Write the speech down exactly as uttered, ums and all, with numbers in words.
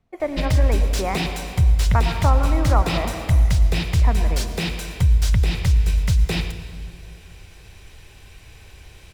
Bydd yn un o daleithiau Bartholomew Roberts, Cymru.